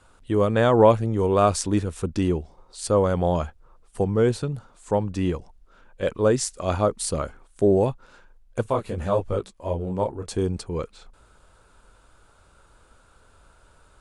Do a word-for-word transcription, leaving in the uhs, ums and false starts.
You are now writing your last letter for Deal. So am I. For Merton, from Deal. At least I hope so, for, if I can help it, I will not return to it.